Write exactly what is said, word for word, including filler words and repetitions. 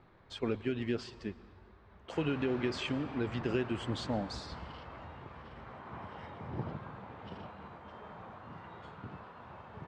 sur la biodiversité. Trop de dérogations la videraient de son sens.